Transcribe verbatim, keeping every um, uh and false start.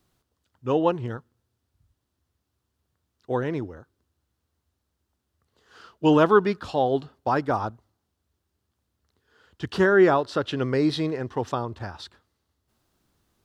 No one here or anywhere will ever be called by God to carry out such an amazing and profound task.